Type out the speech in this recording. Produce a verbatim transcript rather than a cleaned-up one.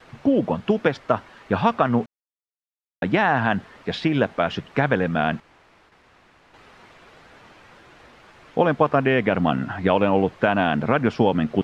kuukon tupesta ja hakannut jäähän ja sillä päässyt kävelemään. Olen Pata Degerman ja olen ollut tänään Radio Suomen